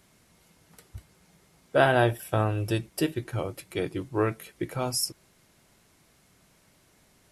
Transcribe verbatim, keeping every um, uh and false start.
But I found it difficult to get it to work because of that.